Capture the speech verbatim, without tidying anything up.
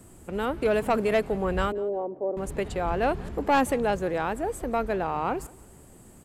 Eu le fac direct cu mâna, nu am formă specială. După aia se glazurează, se bagă la ars.